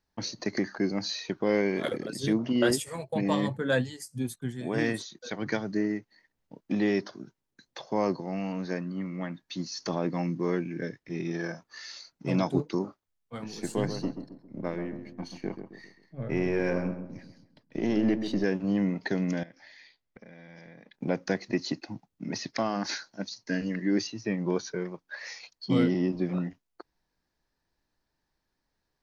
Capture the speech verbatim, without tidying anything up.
En citer quelques-uns, je sais pas, euh, Ouais, j'ai vas-y. Bah, si oublié, tu veux, on compare un mais peu la liste de ce que j'ai vu. ouais, j- j'ai regardé les tr- trois grands animes, One Piece, Dragon Ball et, euh, et Naruto. Naruto. Ouais, Je moi sais pas aussi. si, bah oui, bien sûr. Ouais. Et, euh, et les petits animes comme euh, euh, l'Attaque des Titans. Mais c'est pas un, un petit anime, lui aussi c'est une grosse œuvre qui Ouais. est devenue